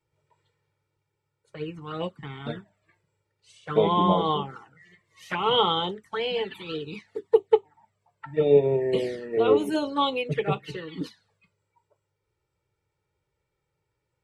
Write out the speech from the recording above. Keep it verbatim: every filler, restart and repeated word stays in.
Please welcome Sean. Sean Clancy. Yay. That was a long introduction.